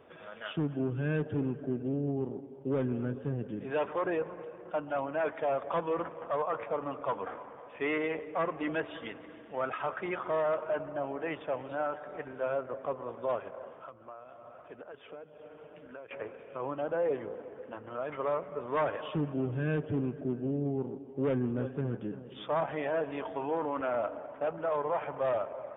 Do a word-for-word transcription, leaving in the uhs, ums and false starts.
شبهات القبور والمساجد. إذا فرض أن هناك قبر أو أكثر من قبر في أرض مسجد، والحقيقة أنه ليس هناك إلا هذا القبر الظاهر، أما في الأسفل لا شيء، فهنا لا يجوز، لأن العبرة بالظاهر. شبهات القبور والمساجد. صحيح هذه قبورنا تملأ الرحبة